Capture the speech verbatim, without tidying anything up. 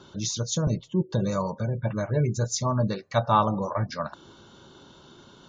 registrazione di tutte le opere per la realizzazione del catalogo regionale.